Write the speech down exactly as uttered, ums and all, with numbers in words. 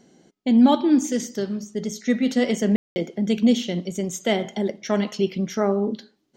In modern systems, the distributor is omitted and ignition is instead electronically controlled.